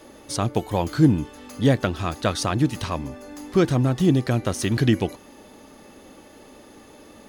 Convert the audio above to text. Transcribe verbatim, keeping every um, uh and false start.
ศาลปกครองขึ้นแยกต่างหากจากศาลยุติธรรมเพื่อทำหน้าที่ในการตัดสินคดีปก